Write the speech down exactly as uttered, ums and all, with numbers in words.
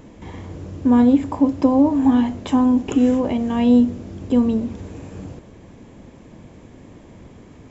Maili Kofta Makchang Gui and Naengmyeon